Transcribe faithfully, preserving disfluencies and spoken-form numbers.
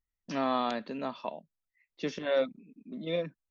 啊，真的好，就是因为